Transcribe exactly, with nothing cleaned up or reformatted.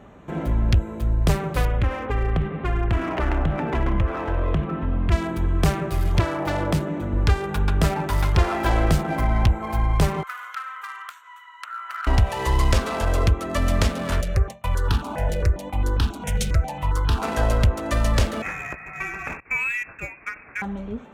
Families,